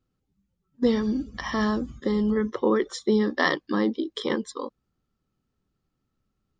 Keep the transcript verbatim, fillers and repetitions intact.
There have been reports the event might be cancelled.